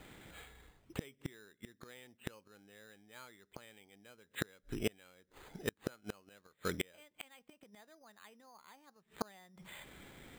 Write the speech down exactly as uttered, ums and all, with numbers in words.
take your, your grandchildren there, and now you're planning another trip. You know, it's it's something they'll never forget. And, and I think another one, I know I have a friend